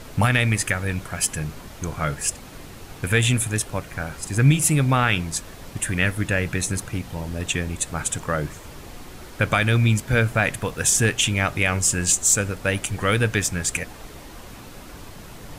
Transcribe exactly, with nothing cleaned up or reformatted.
My name is Gavin Preston, your host. The vision for this podcast is a meeting of minds between everyday business people on their journey to master growth. They're by no means perfect, but they're searching out the answers so that they can grow their business, get